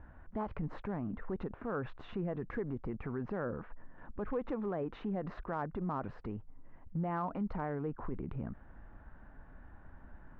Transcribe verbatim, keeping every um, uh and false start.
That constraint, which at first she had attributed to reserve, but which of late she had ascribed to modesty, now entirely quitted him.